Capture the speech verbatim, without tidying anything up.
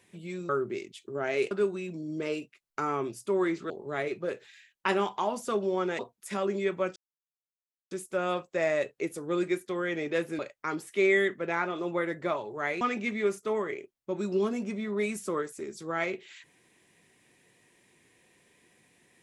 use verbiage, right? How do we make um, stories real, right? But I don't also want to telling you a bunch of stuff that it's a really good story and it doesn't, I'm scared, but I don't know where to go, right? We want to give you a story, but we want to give you resources, right?